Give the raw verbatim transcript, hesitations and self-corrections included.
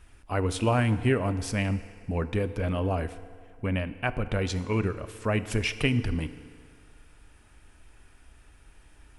I was lying here on the sand, more dead than alive, when an appetizing odor of fried fish came to me.